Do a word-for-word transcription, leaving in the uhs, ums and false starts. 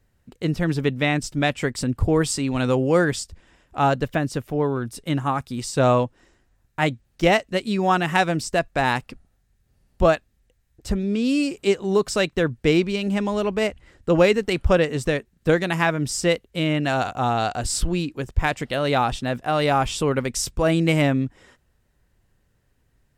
in terms of advanced metrics, and Corsi, one of the worst uh, defensive forwards in hockey. So I get that you want to have him step back, but to me, it looks like they're babying him a little bit. The way that they put it is that they're going to have him sit in a, a, a suite with Patrick Elias and have Elias sort of explain to him